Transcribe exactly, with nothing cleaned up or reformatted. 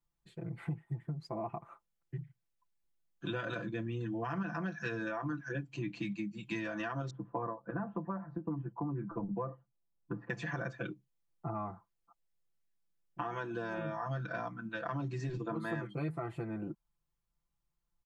عشان بصراحة. لا لا جميل، وعمل عمل آه، عمل حاجات كي كي جديد يعني، عمل السفارة. لا السفارة حسيته مش الكوميدي الجبار، بس كانت في حلقات حلوة. اه. عمل آه، عمل عمل عمل جزيرة بص انا غمام. شايف عشان ال...